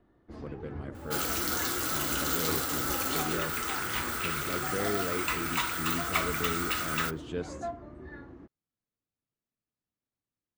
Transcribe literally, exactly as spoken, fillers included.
would have been my first um, video. It was like very late eighty-two probably, and it was just